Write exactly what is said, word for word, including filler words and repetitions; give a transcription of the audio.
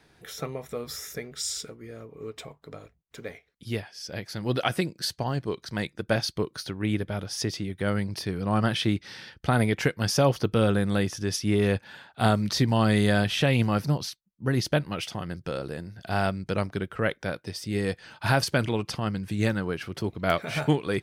some of those things we uh, will talk about today. Yes, excellent. Well, I think spy books make the best books to read about a city you're going to, and I'm actually planning a trip myself to Berlin later this year. Um, to my uh, shame, I've not really spent much time in Berlin, um, but I'm going to correct that this year. I have spent a lot of time in Vienna, which we'll talk about shortly.